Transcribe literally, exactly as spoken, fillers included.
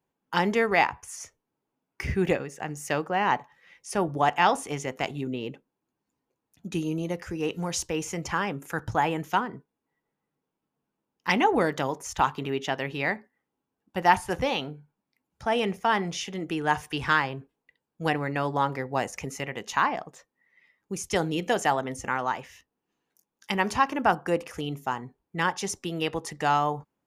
Under wraps. Kudos. I'm so glad. So what else is it that you need? Do you need to create more space and time for play and fun? I know we're adults talking to each other here, but that's the thing. Play and fun shouldn't be left behind when we're no longer what's considered a child. We still need those elements in our life. And I'm talking about good, clean fun, not just being able to go